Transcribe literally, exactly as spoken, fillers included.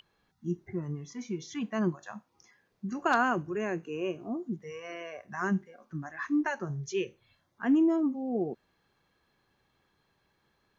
이 표현을 쓰실 수 있다는 거죠. 누가 무례하게 어? 내, 나한테 어떤 말을 한다든지 아니면 뭐